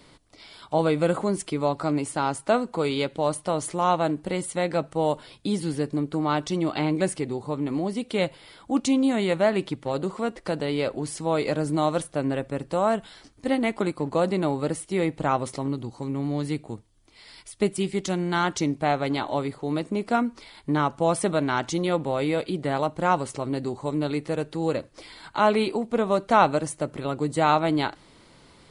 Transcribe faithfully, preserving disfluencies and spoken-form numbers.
Ovaj vrhunski vokalni sastav, koji je postao slavan pre svega po izuzetnom tumačenju engleske duhovne muzike, učinio je veliki poduhvat kada je u svoj raznovrstan repertoar pre nekoliko godina uvrstio i pravoslavnu duhovnu muziku. Specifičan način pevanja ovih umetnika na poseban način je obojio i dela pravoslavne duhovne literature, ali upravo ta vrsta prilagođavanja